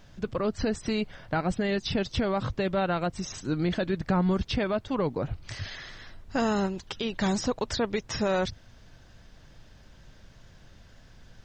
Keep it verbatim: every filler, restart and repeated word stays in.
პროცესი, რაღაცნაირად შერჩევა ხდება, რაღაცის მიხედვით გამორჩევა თუ როგორ? კი, განსაკუთრებით